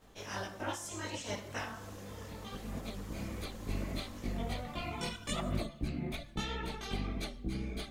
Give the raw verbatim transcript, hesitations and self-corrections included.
E alla prossima ricetta!